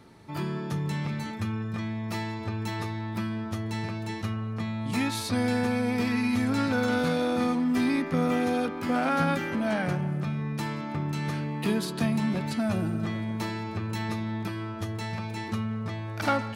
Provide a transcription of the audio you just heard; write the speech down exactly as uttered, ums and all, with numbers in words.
You say you love me, but right now just ain't the time. I